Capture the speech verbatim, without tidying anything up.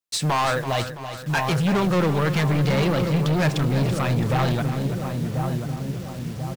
smart, like, if you don't go to work every day, like, you do have to redefine your value.